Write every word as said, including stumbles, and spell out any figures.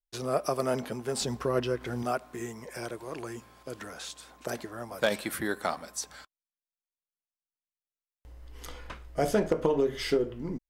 of an unconvincing project are not being adequately addressed. Thank you very much. Thank you for your comments. I think the public should